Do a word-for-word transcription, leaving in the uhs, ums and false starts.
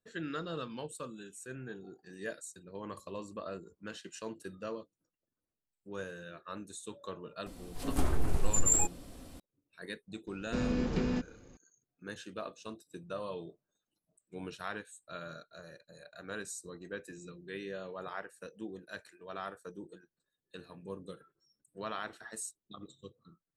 شايف ان انا لما اوصل للسن ال- اليأس اللي هو انا خلاص بقى ماشي بشنطة دواء، وعندي السكر والقلب والضغط والحرارة والحاجات دي كلها، وماشي بقى بشنطة الدواء و- ومش عارف آه، آه، آه، امارس واجباتي الزوجية، ولا عارف ادوق الاكل، ولا عارف ادوق ال- الهمبرجر، ولا عارف احس بطعم السكر.